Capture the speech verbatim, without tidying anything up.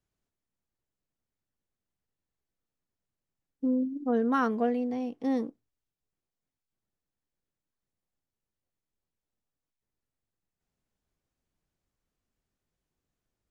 음, 얼마 안 걸리네. 응.